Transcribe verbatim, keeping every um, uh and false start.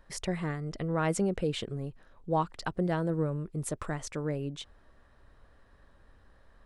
She her hand and, rising impatiently, walked up and down the room in suppressed rage.